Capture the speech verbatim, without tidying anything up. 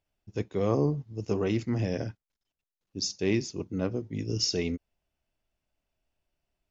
The girl with the raven hair, his days would never be the same.